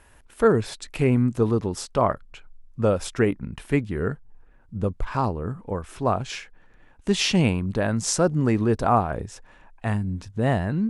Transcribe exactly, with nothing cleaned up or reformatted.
First came the little start, the straightened figure, the pallor or flush, the shamed and suddenly lit eyes, and then